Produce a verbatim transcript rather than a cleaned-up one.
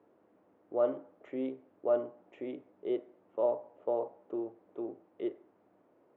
one three one three eight four four two two eight